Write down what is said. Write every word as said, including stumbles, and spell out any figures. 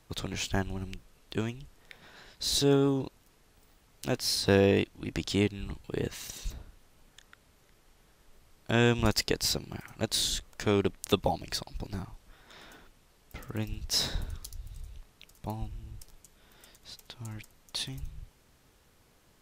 to understand what I'm doing. So let's say we begin with um let's get somewhere. Let's code up the bomb example now. Print bomb starting.